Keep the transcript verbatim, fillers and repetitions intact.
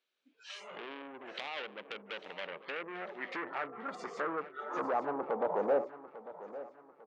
ونتعود نطبخ مرة ثانية ويشوف حد نفس السيد اللي يعمل له طباخ هناك